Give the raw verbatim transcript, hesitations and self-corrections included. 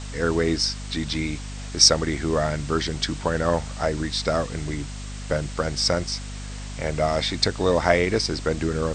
Airways G G is somebody who on version two point oh I reached out, and we've been friends since. And uh, she took a little hiatus, has been doing her own